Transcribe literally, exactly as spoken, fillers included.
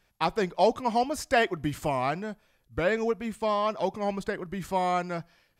I think Oklahoma State would be fun. Baylor would be fun. Oklahoma State would be fun.